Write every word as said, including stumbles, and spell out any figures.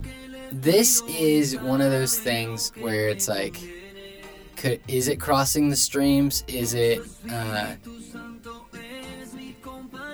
this is one of those things where it's like, could, is it crossing the streams? Is it, uh,